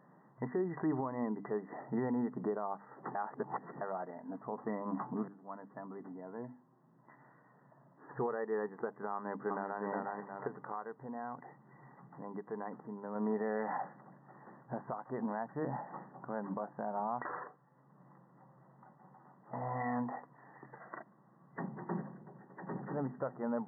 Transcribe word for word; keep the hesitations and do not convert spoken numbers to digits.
Make sure you just leave one in because you're going to need it to get off after I rod in. This whole thing moves one assembly together. So what I did, I just left it on there, put a nut on it, took the cotter pin out, and then get the nineteen millimeter socket and ratchet. Go ahead and bust that off. And it's going to be stuck in there.